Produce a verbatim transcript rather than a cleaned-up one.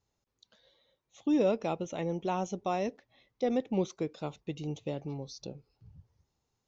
Früher gab es einen Blasebalg, der mit Muskelkraft bedient werden musste.